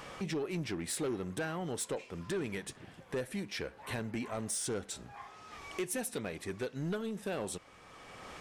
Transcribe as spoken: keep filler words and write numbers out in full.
Age or injury slow them down or stop them doing it, their future can be uncertain. It's estimated that nine thousand